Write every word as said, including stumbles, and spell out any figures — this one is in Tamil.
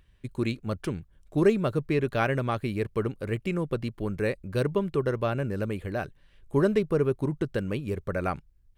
அறிகுறி மற்றும் குறைமகப்பேறு காரணமாக ஏற்படும் ரெட்டினோபதி போன்ற கர்ப்பம் தொடர்பான நிலைமைகளால் குழந்தைப் பருவ குருட்டுத்தன்மை ஏற்படலாம்.